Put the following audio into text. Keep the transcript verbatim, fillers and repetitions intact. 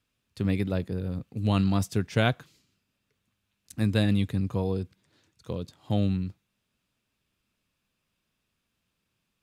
to make it like a one master track. And then you can call it, it's called home